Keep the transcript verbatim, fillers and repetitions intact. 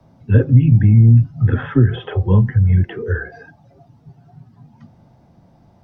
Let me be the first to welcome you to Earth.